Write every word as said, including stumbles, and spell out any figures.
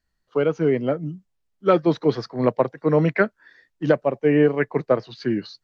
Fuera se ven la- las dos cosas, como la parte económica y la parte de recortar subsidios.